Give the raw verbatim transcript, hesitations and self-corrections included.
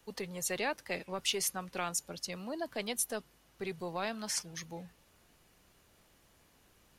утренней зарядкой в общественном транспорте мы наконец-то прибываем на службу.